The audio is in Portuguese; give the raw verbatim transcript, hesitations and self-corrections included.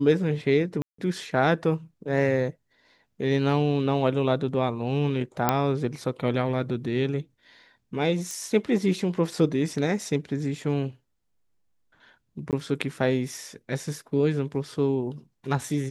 do mesmo jeito, muito chato. É, ele não, não olha o lado do aluno e tal, ele só quer olhar o lado dele. Mas sempre existe um professor desse, né? Sempre existe um, um professor que faz essas coisas, um professor narcisista.